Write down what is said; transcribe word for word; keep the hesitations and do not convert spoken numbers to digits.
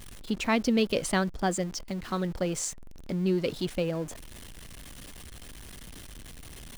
He tried to make it sound pleasant and commonplace, and knew that he failed.